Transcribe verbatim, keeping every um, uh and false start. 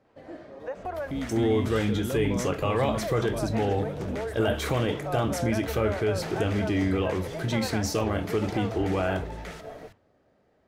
broad range of things. Like our artist project is more electronic dance music focused, but then we do a lot of producing and songwriting for other people where